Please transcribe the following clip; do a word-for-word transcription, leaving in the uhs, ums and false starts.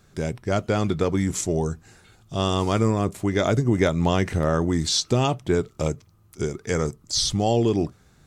that got down to W four. Um, I don't know if we got, I think we got in my car. We stopped at a, at a small little